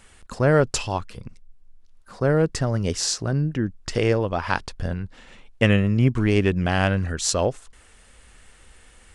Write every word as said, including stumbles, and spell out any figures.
Clara talking. Clara telling a slender tale of a hat pin and an inebriated man and herself.